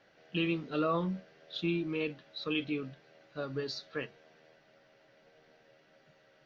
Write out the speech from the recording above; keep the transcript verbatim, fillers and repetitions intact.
Living alone, she made solitude her best friend.